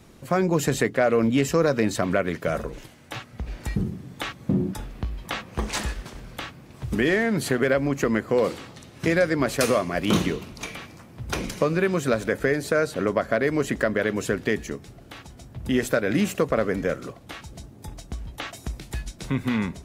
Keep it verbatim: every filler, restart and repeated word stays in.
Fangos se secaron y es hora de ensamblar el carro. Bien, se verá mucho mejor. Era demasiado amarillo. Pondremos las defensas, lo bajaremos y cambiaremos el techo. Y estaré listo para venderlo.